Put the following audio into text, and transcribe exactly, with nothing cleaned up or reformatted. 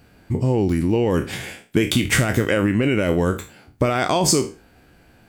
Holy Lord. They keep track of every minute I work. But I also